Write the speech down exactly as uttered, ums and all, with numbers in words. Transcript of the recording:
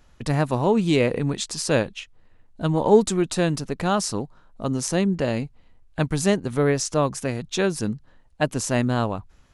to have a whole year in which to search, and were all to return to the castle on the same day and present the various dogs they had chosen at the same hour.